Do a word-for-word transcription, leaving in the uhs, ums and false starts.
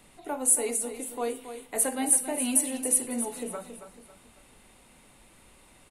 para vocês do que foi essa grande experiência de ter sido em Nufba.